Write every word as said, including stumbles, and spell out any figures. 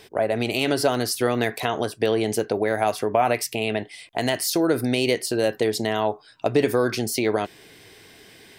right? I mean, Amazon has thrown their countless billions at the warehouse robotics game, and, and that's sort of made it so that there's now a bit of urgency around